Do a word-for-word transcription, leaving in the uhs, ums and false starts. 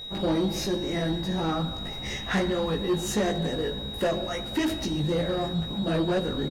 points, and, and uh, I know it is said that it felt like fifty there on my weather report.